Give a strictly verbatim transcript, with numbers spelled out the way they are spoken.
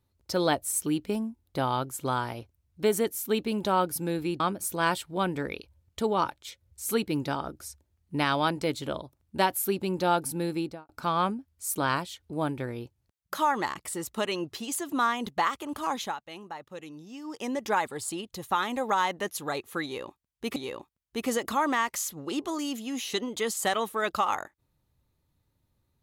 to let sleeping dogs lie. Visit sleepingdogsmovie.com slash Wondery to watch Sleeping Dogs, now on digital. That's sleepingdogsmovie.com slash Wondery. CarMax is putting peace of mind back in car shopping by putting you in the driver's seat to find a ride that's right for you. Because you. Because at CarMax, we believe you shouldn't just settle for a car.